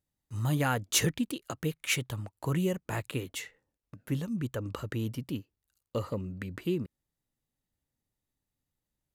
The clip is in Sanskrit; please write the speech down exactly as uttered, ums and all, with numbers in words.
मया झटिति अपेक्षितं कोरियर् प्याकेज् विलम्बितं भवेदिति अहं बिभेमि।